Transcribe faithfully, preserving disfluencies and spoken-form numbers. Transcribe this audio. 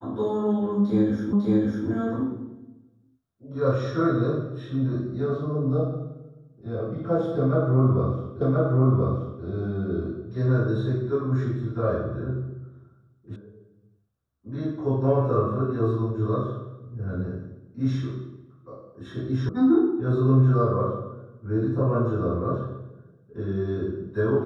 doğru olur diye düşün diye düşünüyorum. Ya şöyle, şimdi yazılımda ya birkaç temel rol var. Temel rol var. Ee, genelde sektör bu şekilde ayrılıyor. Bir kodlama tarafı yazılımcılar, yani iş şey iş Hı hı, yazılımcılar var. Veri tabancılar var. Ee, DevOps